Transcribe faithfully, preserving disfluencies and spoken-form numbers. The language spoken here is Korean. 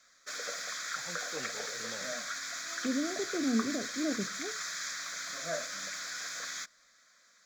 한국 돈 이거 얼마야? 지금 한국 돈은 일억, 일억 오천?